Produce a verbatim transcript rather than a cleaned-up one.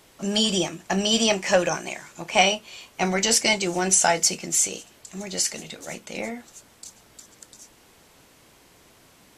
medium, a medium coat on there, okay? And we're just going to do one side so you can see. And we're just going to do it right there.